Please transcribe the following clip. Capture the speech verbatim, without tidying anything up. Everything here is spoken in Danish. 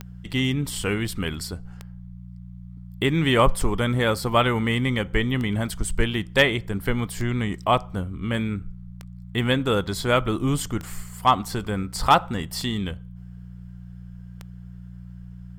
Igen servicemeldelse. Inden vi optog den her, så var det jo meningen, at Benjamin han skulle spille i dag, den femogtyvende ottende Men eventet er desværre blevet udskudt frem til den trettende tiende